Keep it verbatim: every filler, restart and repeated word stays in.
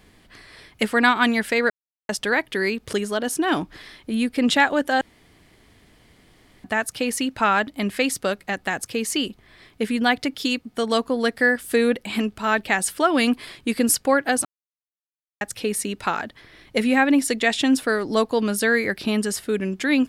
If we're not on your favorite podcast directory, please let us know. You can chat with us at That's K C Pod and Facebook at That's K C. If you'd like to keep the local liquor, food, and podcast flowing, you can support us on That's K C Pod. If you have any suggestions for local Missouri or Kansas food and drink,